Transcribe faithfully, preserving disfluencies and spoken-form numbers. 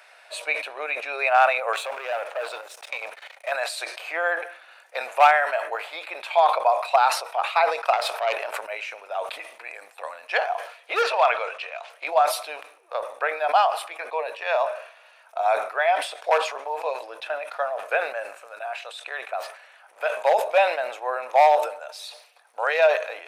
speaking to Rudy Giuliani or somebody on the president's team in a secured environment where he can talk about classified, highly classified information without being thrown in jail. He doesn't want to go to jail. He wants to uh, bring them out. Speaking of going to jail, uh, Graham supports removal of Lieutenant Colonel Vindman from the National Security Council. Both Vindmans were involved in this. Maria